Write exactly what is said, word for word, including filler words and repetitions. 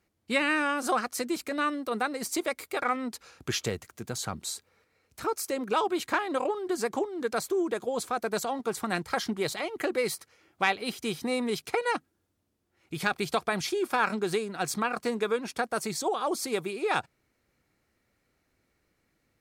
»Ja, so hat sie dich genannt, und dann ist sie weggerannt«, bestätigte der Sams. »Trotzdem glaube ich keine runde Sekunde, dass du der Großvater des Onkels von Herrn Taschenbiers Enkel bist, weil ich dich nämlich kenne. Ich habe dich doch beim Skifahren gesehen, als Martin gewünscht hat, dass ich so aussehe wie er.«